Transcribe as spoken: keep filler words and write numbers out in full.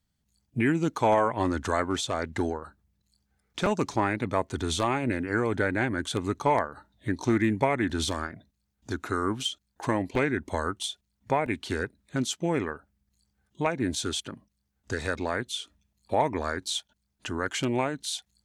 Near the car on the driver's side door. Tell the client about the design and aerodynamics of the car, including body design, the curves, chrome-plated parts, body kit, and spoiler, lighting system, the headlights, fog lights, direction lights,